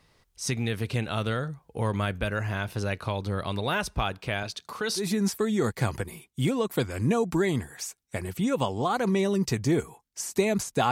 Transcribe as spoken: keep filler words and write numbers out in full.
significant other, or my better half, as I called her on the last podcast, Chris. Decisions for your company. You look for the no-brainers. And if you have a lot of mailing to do, Stamps dot com